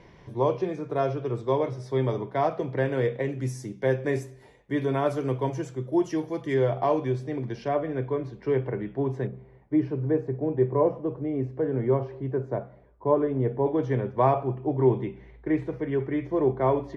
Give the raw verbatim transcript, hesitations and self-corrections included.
Zločin je zatražio da razgovara sa svojim advokatom, preneo je N B C. petnaest video nadzor na komšijskoj kući uhvatio je audio snimak dešavanja na kojem se čuje prvi pucanj. Više od dve sekunde je prošlo dok nije ispaljeno još hitaca. Colin je pogođena dva put u grudi. Christopher je u pritvoru u kauciji